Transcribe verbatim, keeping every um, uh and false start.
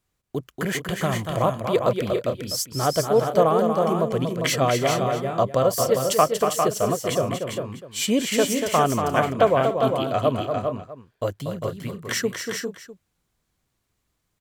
उत्कृष्टतां प्राप्य अपि स्नातकोत्तरान्तिमपरीक्षायाम् अपरस्य छात्रस्य समक्षं शीर्षस्थानं नष्टवान् इति अहम् अतीव विक्षुब्धः।